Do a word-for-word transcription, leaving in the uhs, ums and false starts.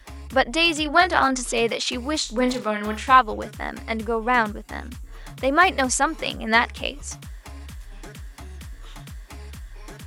But Daisy went on to say that she wished Winterbourne would travel with them and go round with them. They might know something in that case.